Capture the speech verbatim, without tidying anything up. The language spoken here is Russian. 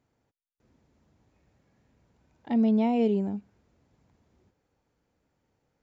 а меня ирина